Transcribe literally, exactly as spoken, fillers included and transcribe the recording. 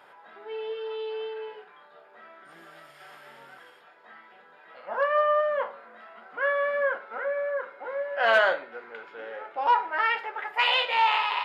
And the music.